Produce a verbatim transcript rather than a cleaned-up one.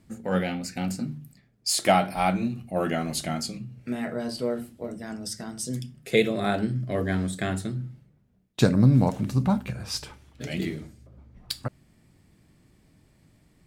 Oregon, Wisconsin. Scott Odden, Oregon, Wisconsin. Matt Rasdorf, Oregon, Wisconsin. Cadel Odden, Oregon, Wisconsin. Gentlemen, welcome to the podcast. Thank, Thank you. you.